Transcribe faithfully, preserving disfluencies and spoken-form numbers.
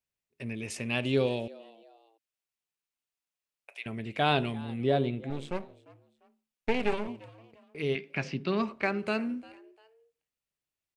en el escenario latinoamericano, mundial incluso, pero eh, casi todos cantan